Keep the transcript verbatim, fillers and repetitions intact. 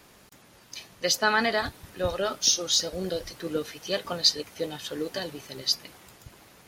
De esta manera logró su segundo título oficial con la selección absoluta albiceleste.